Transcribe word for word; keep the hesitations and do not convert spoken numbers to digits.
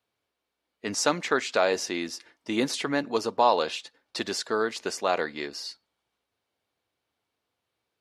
In some church dioceses, the instrument was abolished to discourage this latter use.